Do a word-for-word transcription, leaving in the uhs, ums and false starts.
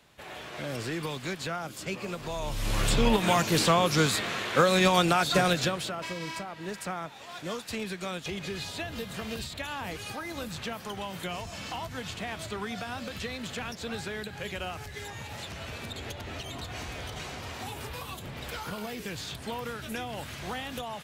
Yeah, Zebo, good job taking the ball to LaMarcus Aldridge early on, knocked down the jump shots over the top. And this time, those teams are going to. He descended from the sky. Freeland's jumper won't go. Aldridge taps the rebound, but James Johnson is there to pick it up. Calathes, floater, no. Randolph.